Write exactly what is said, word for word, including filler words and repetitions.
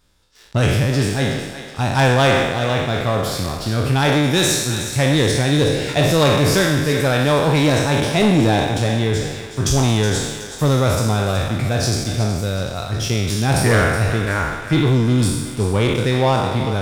Like, I just, I, I, I like, I like my carbs too much. You know, can I do this for ten years? Can I do this? And so, like, there's certain things that I know, okay, yes, I can do that for ten years, for twenty years, for the rest of my life, because that just becomes a, a change. And that's where yeah, I think yeah. people who lose the weight that they want, the people that